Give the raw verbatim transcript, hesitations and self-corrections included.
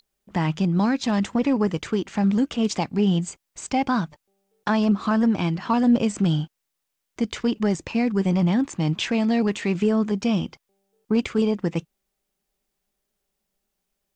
back in March on Twitter with a tweet from Luke Cage that reads, "Step up. I am Harlem and Harlem is me." The tweet was paired with an announcement trailer which revealed the date. Retweeted with a